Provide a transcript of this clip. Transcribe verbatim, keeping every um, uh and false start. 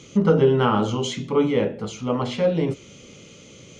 La punta del naso si proietta sulla mascella inferiore